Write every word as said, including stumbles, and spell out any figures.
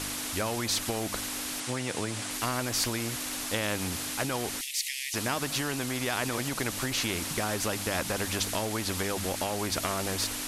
You always spoke poignantly, honestly, and I know, and now that you're in the media, I know you can appreciate guys like that that are just always available, always honest,